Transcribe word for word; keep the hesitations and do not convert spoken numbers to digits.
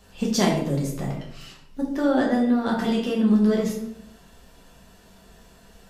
ಹೆಚ್ಚಾಗಿ ತೋರಿಸ್ತಾರೆ ಮತ್ತು ಅದನ್ನು ಆ ಕಲಿಕೆಯನ್ನು ಮುಂದುವರಿಸ್